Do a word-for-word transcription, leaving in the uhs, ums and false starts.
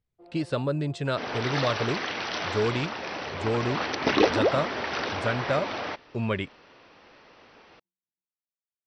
కి సంబంధించిన తెలుగు మాటలు జోడి, జోడు, జత, జంట, ఉమ్మడి.